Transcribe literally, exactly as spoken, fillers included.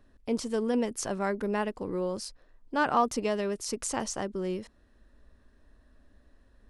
into the limits of our grammatical rules, not altogether with success, I believe.